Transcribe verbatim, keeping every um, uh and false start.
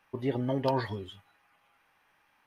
pour dire non dangereuse.